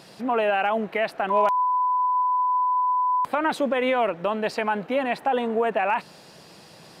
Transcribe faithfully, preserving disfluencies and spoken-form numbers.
Le dará un que a esta nueva zona superior donde se mantiene esta lengüeta, la